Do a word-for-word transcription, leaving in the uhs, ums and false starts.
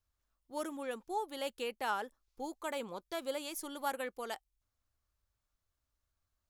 ஒரு முழம் பூ விலை கேட்டால் பூக்கடை மொத்த விலையை சொல்லுவார்கள் போல.